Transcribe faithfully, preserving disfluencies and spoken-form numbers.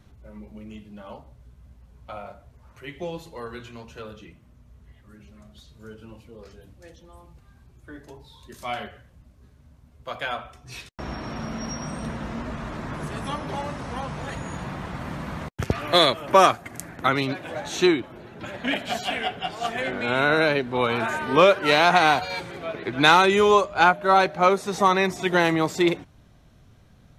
and what we need to know. Uh, prequels or original trilogy? Originals. Original trilogy. Original. Prequels. You're fired. Fuck out. Oh, fuck. I mean, shoot. All right, boys. Look, yeah. Now you will, after I post this on Instagram, you'll see